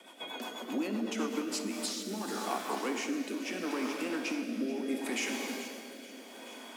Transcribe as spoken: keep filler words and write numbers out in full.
Wind turbines need smarter operation to generate energy more efficiently.